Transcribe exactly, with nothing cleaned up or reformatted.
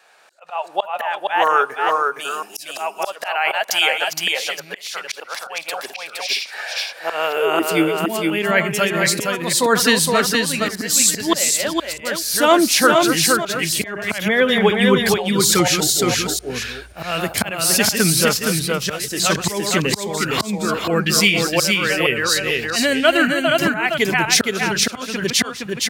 about what that word, word means, about what that idea, the mission, the mission, the point of the church. Uh, if you, if you later, I can tell you the historical sources, sources, but split. Where some churches, churches care primarily what you would what you would social social uh, the kind of systems of justice or brokenness or hunger or disease, whatever it is. And then another another bracket of the church of the church of the church